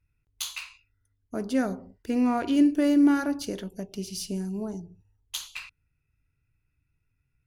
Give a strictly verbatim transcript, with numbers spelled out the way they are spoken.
Ojok piŋo in pe imarö cito ka tic i ceng angwen?